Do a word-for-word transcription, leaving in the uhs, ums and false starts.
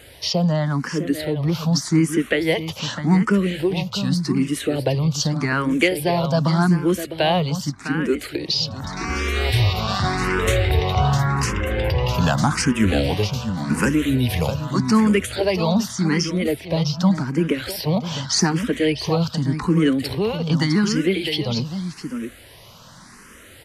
Chanel en crêpe de soie bleu foncé, ses paillettes, ou encore une voluptueuse tenue du soir Balenciaga en gazard d'Abraham rose pâle et ses plumes d'autruche. La marche du monde, Valérie Nivelon. Autant d'extravagance imaginées la plupart du temps par des garçons. Charles Frédéric Worth est le premier d'entre eux, et d'ailleurs j'ai vérifié dans le